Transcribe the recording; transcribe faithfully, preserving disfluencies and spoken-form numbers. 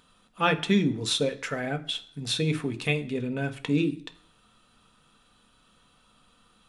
I too will set traps and see if we can't get enough to eat.